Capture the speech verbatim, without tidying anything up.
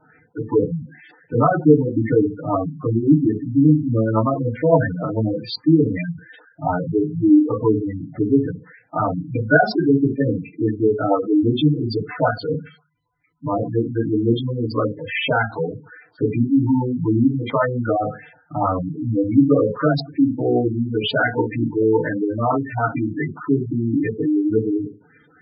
the goodness. They're not goodness because um, for me, if you, you know, and I'm not going to troll him, I don't want to steal him, uh, the, the opposing position. Um, the best that they could think is that uh, religion is oppressive. Right? The, the religion is like a shackle. So people who believe in the triune God, um, you know, these are oppressed people, these are shackled people, and they're not as happy as they could be if they were living